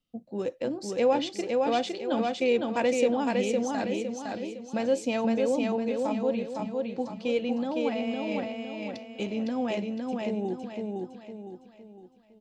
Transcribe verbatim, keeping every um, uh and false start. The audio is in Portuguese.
Eu não sei, eu acho que eu acho que não, eu acho que não pareceu uma rede, uma rede, sabe? Mas assim, é o meu é o meu favorito, favorito, porque ele não é, ele não é, ele não é tipo